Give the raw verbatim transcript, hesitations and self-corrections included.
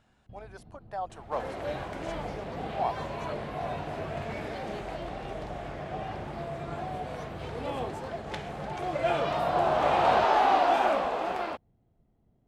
When it is put down to roast, it should be a little water.